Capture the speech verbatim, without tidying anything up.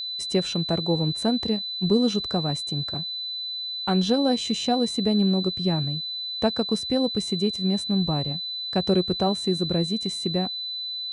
В опустевшем торговом центре было жутковастенько. Анжела ощущала себя немного пьяной, так как успела посидеть в местном баре, который пытался изобразить из себя